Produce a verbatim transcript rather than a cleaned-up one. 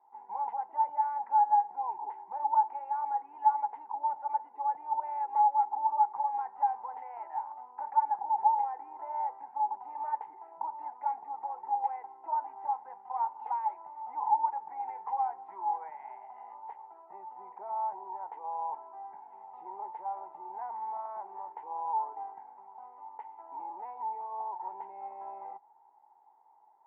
Mwambwataya ankala zungu Mewake amalila masiku wonsa majitoliwe Mawakuru akoma jagonera Kakana kuvumwarire chizungu chimachi Good things come to those who wait Tolly of the first life You who would have been a graduate Esika nyazo Chino chalo chinama no tori Ninenyo kone